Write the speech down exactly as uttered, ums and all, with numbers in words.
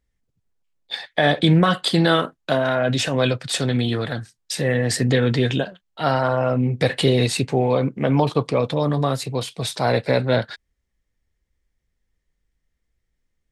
Eh, in macchina, eh, diciamo, è l'opzione migliore, se, se devo dirle. Ehm, perché si può, è è molto più autonoma, si può spostare per